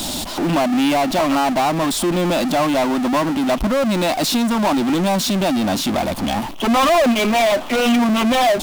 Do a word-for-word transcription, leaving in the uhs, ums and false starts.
ဥမာမီယာကြောင့်လားဒါမှမဟုတ်ဆွေးနွေးမဲ့အကြောင်းအရာကိုသဘောမတူလားဖတို့အနေနဲ့အရှင်းဆုံးပေါ့လေဘယ်လိုများရှင်းပြနေတာရှိပါလဲခင်ဗျာကျွန်တော်တို့အနေနဲ့ ကေ ယူ အနေနဲ့